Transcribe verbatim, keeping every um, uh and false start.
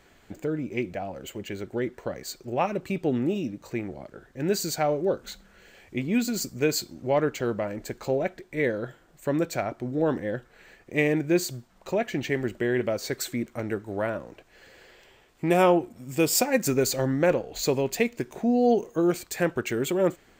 thirty-eight dollars, which is a great price. A lot of people need clean water, and this is how it works. It uses this water turbine to collect air from the top, warm air, and this collection chamber is buried about six feet underground. Now, the sides of this are metal, so they'll take the cool earth temperatures around